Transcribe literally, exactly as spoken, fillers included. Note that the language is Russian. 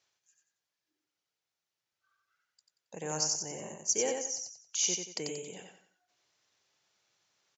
Крестный отец четыре.